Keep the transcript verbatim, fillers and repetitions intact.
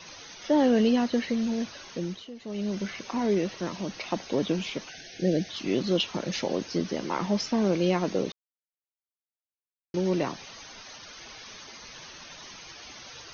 塞尔维利亚就是因为我们去的时候，因为不是二月份，然后差不多就是那个橘子成熟的季节嘛，然后塞尔维利亚的路两